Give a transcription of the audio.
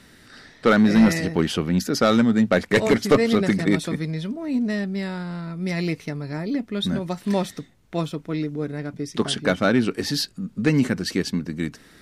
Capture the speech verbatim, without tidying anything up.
Τώρα εμείς ε... δεν είμαστε και πολύ σοβινιστές, αλλά λέμε δεν υπάρχει κάτι Χριστός από την κρίση. Δεν είναι θέμα σοβινισμού, είναι μια, μια αλήθεια μεγάλη. Απλώς ναι. είναι ο βαθμός του πόσο πολύ μπορεί να αγαπήσει. Το ξεκαθαρίζω. Εσείς δεν είχατε σχέση με την Κρήτη.